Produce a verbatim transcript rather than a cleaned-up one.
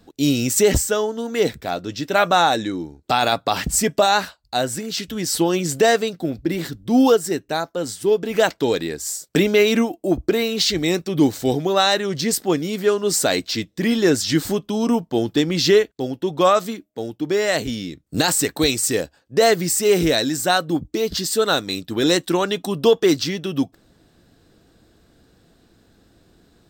e inserção no mercado de trabalho. Para participar, as instituições devem cumprir duas etapas obrigatórias. Primeiro, o preenchimento do formulário disponível no site trilhas de futuro ponto m g ponto gov ponto b r. Na sequência, deve ser realizado o peticionamento eletrônico do pedido do